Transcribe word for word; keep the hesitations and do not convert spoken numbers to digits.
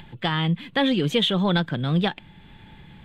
干，但是有些时候呢，可能要